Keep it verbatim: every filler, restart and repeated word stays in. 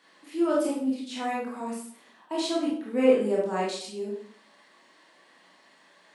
If you will take me to Charing Cross, I shall be greatly obliged to you.